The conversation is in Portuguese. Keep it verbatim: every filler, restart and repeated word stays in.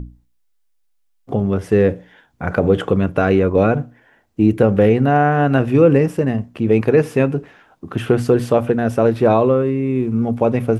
como você acabou de comentar aí agora, e também na, na violência, né, que vem crescendo, o que os professores sofrem na sala de aula e não podem fazer